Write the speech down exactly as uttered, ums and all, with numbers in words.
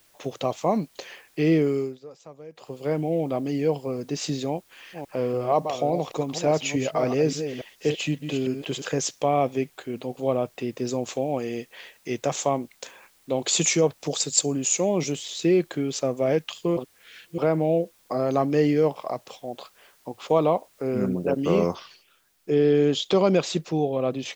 pour ta femme et heu, ça ça va être vraiment la meilleure, heu, décision, heu, à prendre. Comme ça, tu es à l'aise et tu te te stresses pas avec, heu, donc voilà, tes tes enfants et et ta femme. Donc si tu optes pour cette solution, je sais que ça va être vraiment, heu, la meilleure à prendre. Donc voilà, heu, Hmm, mon ami, d'accord. et je te remercie pour la discussion.